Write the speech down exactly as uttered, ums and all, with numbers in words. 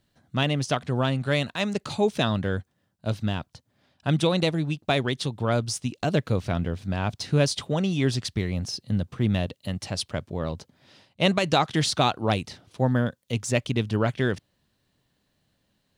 My name is Doctor Ryan Gray, and I'm the co-founder of Mappd. I'm joined every week by Rachel Grubbs, the other co-founder of Mappd, who has twenty years experience in the pre-med and test prep world, and by Doctor Scott Wright, former executive director of